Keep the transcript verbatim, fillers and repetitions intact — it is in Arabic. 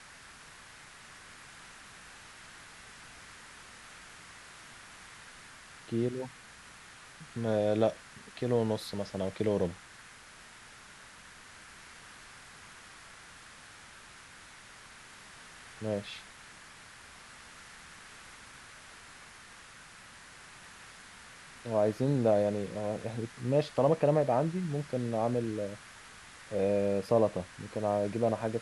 كيلو. ما لا، كيلو ونص مثلا او كيلو وربع. ماشي. وعايزين لا يعني آه، يعني ماشي، طالما الكلام هيبقى عندي ممكن اعمل آه، سلطة، ممكن اجيب انا حاجة